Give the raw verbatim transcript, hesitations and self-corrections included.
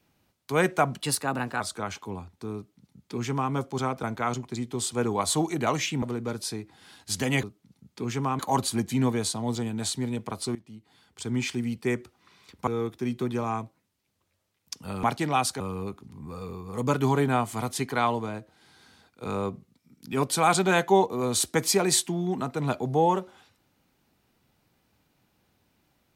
To je ta česká brankářská škola. To, to, že máme pořád brankářů, kteří to svedou. A jsou i další v Liberci. Zdeněk, to, že máme Orc v Litvínově, samozřejmě nesmírně pracovitý, přemýšlivý typ, který to dělá. Martin Láska, Robert Horina v Hradci Králové. Jo, celá řada jako specialistů na tenhle obor.